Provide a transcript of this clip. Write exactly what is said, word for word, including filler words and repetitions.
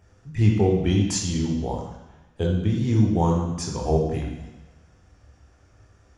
People be to you one, and be you one to the whole people.